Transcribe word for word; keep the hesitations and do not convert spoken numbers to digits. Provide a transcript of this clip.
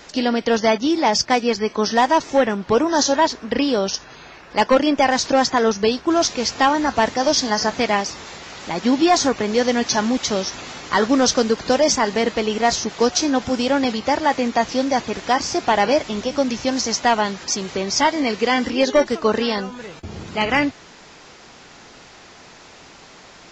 Kilómetros de allí, las calles de Coslada fueron por unas horas ríos. La corriente arrastró hasta los vehículos que estaban aparcados en las aceras. La lluvia sorprendió de noche a muchos. Algunos conductores, al ver peligrar su coche, no pudieron evitar la tentación de acercarse para ver en qué condiciones estaban, sin pensar en el gran riesgo que corrían. La gran